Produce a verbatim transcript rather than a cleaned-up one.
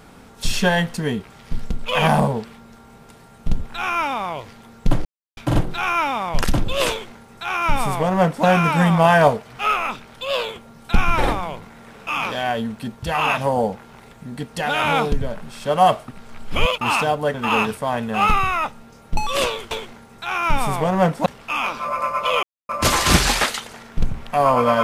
Shanked me. Ow. Ow. Ow. This is when am I playing the Green Mile? Ow. Yeah, you get down that hole. You get down that hole. You got. Shut up. You stabbed like a minute ago. You're fine now. This is when am I playing? Oh, that.